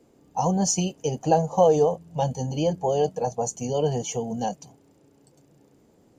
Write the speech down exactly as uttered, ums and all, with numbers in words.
Aun así, el clan Hojo mantendría el poder tras bastidores del shogunato.